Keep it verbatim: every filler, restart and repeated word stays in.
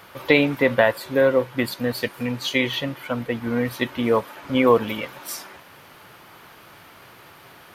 He obtained a Bachelor of Business Administration from the University of New Orleans.